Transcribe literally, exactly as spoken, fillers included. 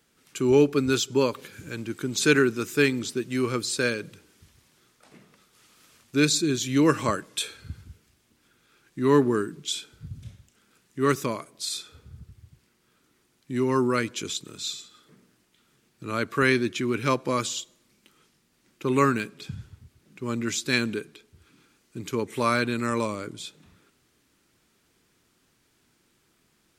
to open this book and to consider the things that you have said. This is your heart, your words, your thoughts, your righteousness. And I pray that you would help us to learn it, to understand it, and to apply it in our lives.